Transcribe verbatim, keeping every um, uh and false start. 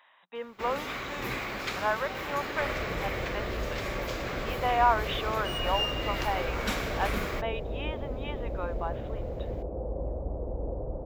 been blows too, and I reckon your friends have had the best of it. Here they are ashore in the old stockade, as was made years and years ago by Flint.